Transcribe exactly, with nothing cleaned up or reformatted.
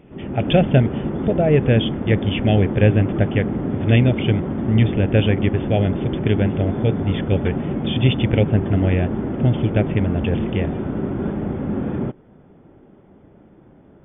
A czasem podaję też jakiś mały prezent, tak jak w najnowszym newsletterze, gdzie wysłałem subskrybentom kod zniżkowy trzydzieści procent na moje konsultacje menedżerskie.